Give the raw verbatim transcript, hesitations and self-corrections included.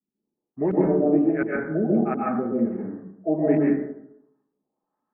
muss man sich erst Mut antrainieren, um mit